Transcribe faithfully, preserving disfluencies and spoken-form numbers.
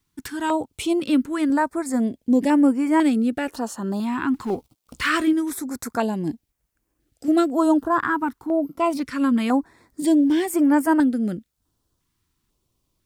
बोथोराव फिन एम्फौ एनलाफोरजों मोगा मोगि जानायनि बाथ्रा साननाया आंखौ थारैनो उसुखुथु खालामो। गुमा गयंफ्रा आबादखौ गाज्रि खालामनायाव जों मा जेंना जानांदोंमोन?